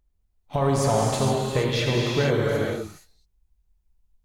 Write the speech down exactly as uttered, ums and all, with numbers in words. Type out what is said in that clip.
Horizontal facial growth.